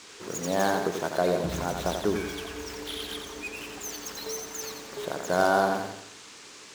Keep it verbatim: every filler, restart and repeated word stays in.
Tentunya pusaka yang sangat syahdu, pusaka